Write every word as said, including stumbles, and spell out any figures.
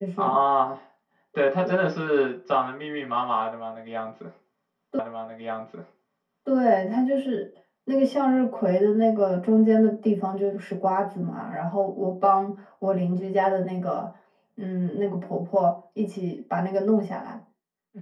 就是啊，对，他真的是长得密密麻麻的嘛，那个样子，那个样子。对，它就是那个向日葵的那个中间的地方就是瓜子嘛，然后我帮我邻居家的那个嗯那个婆婆一起把那个弄下来。